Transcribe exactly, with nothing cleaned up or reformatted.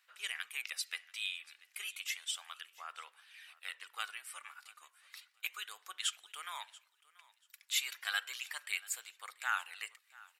dire anche gli aspetti critici, insomma, del quadro, eh, del quadro informatico, e poi dopo discutono circa la delicatezza di portare le